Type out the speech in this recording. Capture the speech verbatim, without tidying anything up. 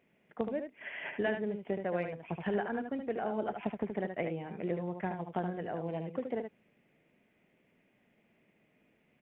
كوفيد لازم نشوف وين نفحص. هلا انا كنت بالاول افحص كل ثلاث ايام اللي هو كان القانون الاولاني، كل ثلاث